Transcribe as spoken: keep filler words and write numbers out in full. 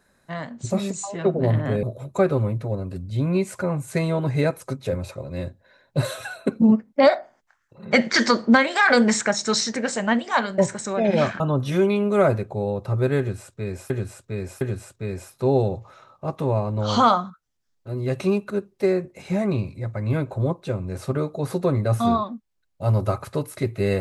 ね、そうで私のいとすよこなんて、ね。北海道のいとこなんてジンギスカン専用の部屋作っちゃいましたからね。うん。え、え、ちょっと何があるんですか？ちょっと教えてください。何があるんですか、そこに。いやいや、あの、じゅうにんぐらいでこう、食べれるスペース、食べれるスペース、食べれるスペースと、あとはあの、はあの焼肉って部屋にやっぱ匂いこもっちゃうんで、それをこう、外に出す、あ、うん。あの、ダクトつけて、